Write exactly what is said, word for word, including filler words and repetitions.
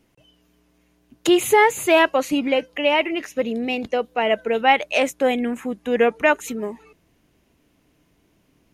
Quizás sea posible crear un experimento para probar esto en un futuro próximo.